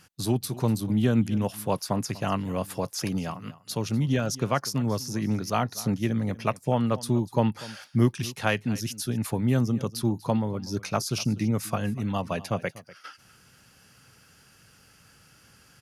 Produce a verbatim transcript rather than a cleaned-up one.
so zu konsumieren wie noch vor zwanzig Jahren oder vor zehn Jahren. Social Media ist gewachsen, du hast es eben gesagt, es sind jede Menge Plattformen dazugekommen, Möglichkeiten, sich zu informieren, sind dazugekommen, aber diese klassischen Dinge fallen immer weiter weg.